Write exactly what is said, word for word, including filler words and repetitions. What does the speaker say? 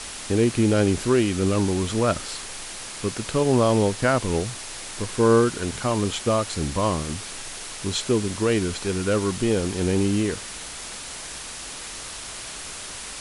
In eighteen ninety-three, the number was less, but the total nominal capital, preferred and common stocks and bonds, was still the greatest it had ever been in any year.